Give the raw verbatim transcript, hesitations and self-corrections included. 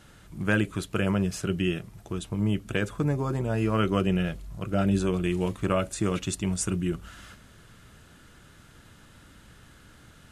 Veliko spremanje Srbije koje smo mi prethodne godine, a i ove godine organizovali u okviru akcije Očistimo Srbiju.